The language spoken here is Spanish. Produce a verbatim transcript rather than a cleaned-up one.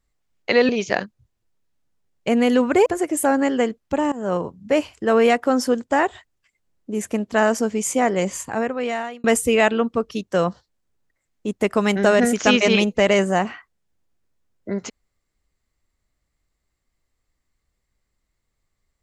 En el Niza. En el Louvre, pensé que estaba en el del Prado. Ve, lo voy a consultar. Dice que entradas oficiales. A ver, voy a investigarlo un poquito y te comento a ver Ujú, si sí, también me sí. interesa.